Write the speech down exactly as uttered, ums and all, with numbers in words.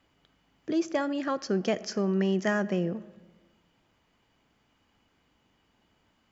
Please tell me how to get to Maida Vale.